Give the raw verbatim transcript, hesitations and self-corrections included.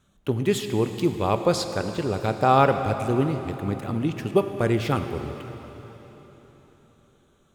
تہنٛدِ سٹورٕکہِ واپس کرنٕچ لگاتار بدلوٕنہِ حکمت عملی چھُس بہٕ پریشان کوٚرمُت۔